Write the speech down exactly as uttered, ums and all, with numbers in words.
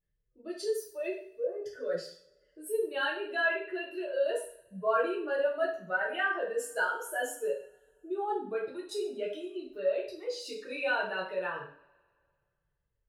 بچس پٹ پٹ خوش زِ میانہِ گاڑِ خٲطرٕ ٲس باڈی مرمت واریاہ حدس تام سستہٕ۔ میون بٹوٕ چھُ یقینی پٲٹھۍ مےٚ شُکریہ ادا کران۔